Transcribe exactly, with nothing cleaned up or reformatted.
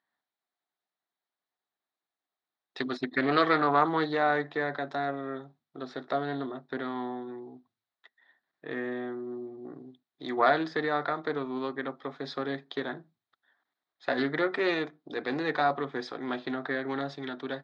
Sí, pues si es que no nos renovamos ya hay que acatar los certámenes nomás, pero em, igual sería bacán, pero dudo que los profesores quieran. O sea, yo creo que depende de cada profesor. Imagino que hay algunas asignaturas